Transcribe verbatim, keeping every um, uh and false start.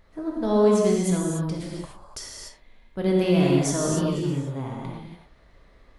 Philip had always been so difficult, but in the end so easily led.